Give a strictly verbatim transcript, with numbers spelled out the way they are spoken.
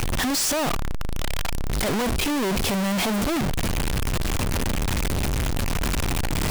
How so? At what period can that have been?